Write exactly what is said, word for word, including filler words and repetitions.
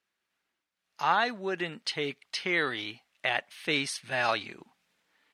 I wouldn't take Terry at face value.